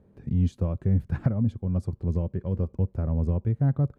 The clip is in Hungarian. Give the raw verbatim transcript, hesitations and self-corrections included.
install könyvtáram, és akkor onnan szoktam az á pé, ott, ott tárom az á pé kákat,